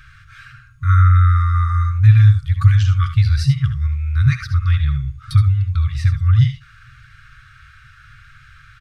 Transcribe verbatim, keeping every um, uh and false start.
Un élève du collège de Marquise aussi, en annexe, maintenant il est en seconde au lycée Branly.